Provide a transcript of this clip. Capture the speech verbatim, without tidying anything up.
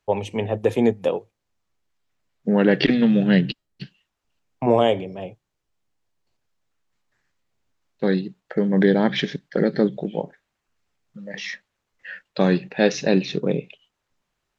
هو مش من هدافين الدوري. ولكنه مهاجم. مهاجم، أيوة. طيب ما بيلعبش في الثلاثة الكبار. ماشي. طيب هسأل سؤال.